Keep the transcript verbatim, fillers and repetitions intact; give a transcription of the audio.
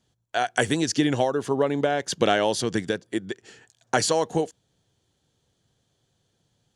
I think it's getting harder for running backs, but I also think that it, I saw a quote